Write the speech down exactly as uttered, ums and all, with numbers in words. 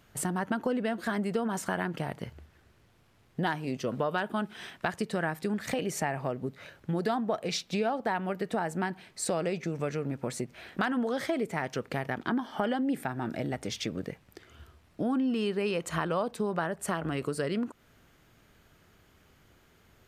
اصلا حتما کلی بهم خندیده و مسخرم کرده. نه هیو جون، باور کن وقتی تو رفتی اون خیلی سر حال بود، مدام با اشتیاق در مورد تو از من سوالای جور و جور میپرسید. من اون موقع خیلی تعجب کردم، اما حالا میفهمم علتش چی بوده. اون لیره طلا تو برات سرمایه گذاری میکنه.